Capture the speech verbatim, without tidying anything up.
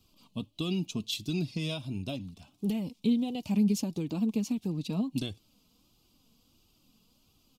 어떤 조치든 해야 한다입니다. 네, 일면의 다른 기사들도 함께 살펴보죠. 네.